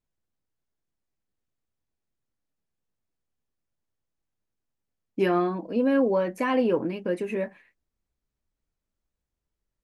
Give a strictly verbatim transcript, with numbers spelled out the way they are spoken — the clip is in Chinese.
行，因为我家里有那个就是